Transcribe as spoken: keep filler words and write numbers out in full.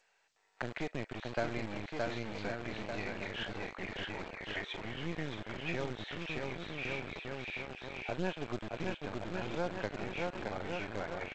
Конкретное представление представления определения широкой мира звучало, звучало, звучало. Однажды году, однажды году назад, как назад, как назад,